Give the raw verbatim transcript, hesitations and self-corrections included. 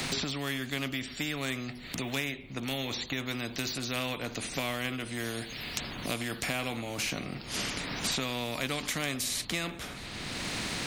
This is where you're going to be feeling the weight the most, given that this is out at the far end of your of your paddle motion. So I don't try and skimp